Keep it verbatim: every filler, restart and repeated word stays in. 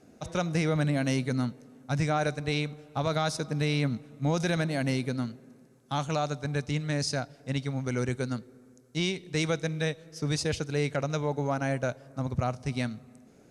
വസ്ത്രം ദൈവം എന്നെ അണിയിക്കുന്നു. അധികാരത്തിൻ്റെയും അവകാശത്തിൻ്റെയും മോതിരം എന്നെ അണിയിക്കുന്നു. ആഹ്ലാദത്തിൻ്റെ തീന്മേശ എനിക്ക് മുമ്പിൽ ഒരുക്കുന്നു. ഈ ദൈവത്തിൻ്റെ സുവിശേഷത്തിലേക്ക് കടന്നു പോകുവാനായിട്ട് നമുക്ക് പ്രാർത്ഥിക്കാം.